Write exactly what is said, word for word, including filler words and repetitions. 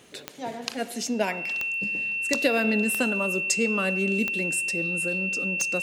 Ja, ganz herzlichen Dank. Es gibt ja bei Ministern immer so Themen, die Lieblingsthemen sind. Und das